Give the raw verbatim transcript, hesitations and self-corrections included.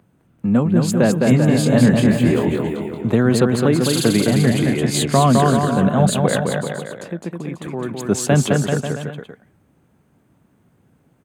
Notice that in this energy field, there is a place where the energy is stronger than elsewhere, typically towards the center.